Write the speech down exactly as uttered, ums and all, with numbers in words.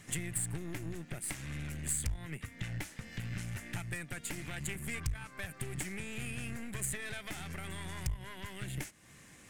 de desculpas e some. A tentativa de ficar perto de mim você leva pra longe.